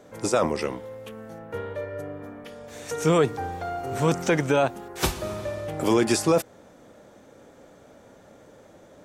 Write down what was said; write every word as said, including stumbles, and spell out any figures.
Замужем. Тонь, вот тогда. Владислав